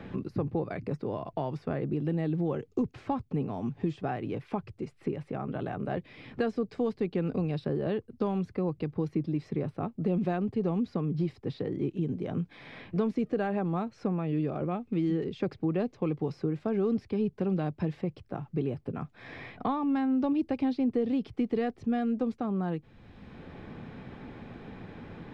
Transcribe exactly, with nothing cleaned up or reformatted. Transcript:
som påverkas då av Sverigebilden eller vår uppfattning om hur Sverige faktiskt ses i andra länder. Det är alltså två stycken unga tjejer. De ska åka på sitt livsresa. Det är en vän till dem som gifter sig i Indien. De sitter där hemma, som man ju gör va, vid köksbordet, håller på att surfa runt, ska hitta de där perfekta biljetterna. Ja, men de hittar kanske inte riktigt rätt, men de stannar.